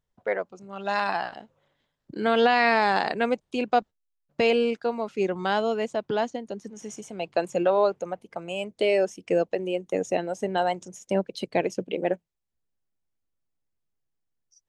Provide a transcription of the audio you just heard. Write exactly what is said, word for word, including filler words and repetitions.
pero pues no la, no la, no metí el papel como firmado de esa plaza, entonces no sé si se me canceló automáticamente o si quedó pendiente, o sea, no sé nada, entonces tengo que checar eso primero.